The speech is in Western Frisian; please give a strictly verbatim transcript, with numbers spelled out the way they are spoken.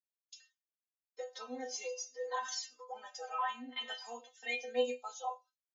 De tongersdei de nachts begûn it te reinen en dat hold op freedtemiddei pas op.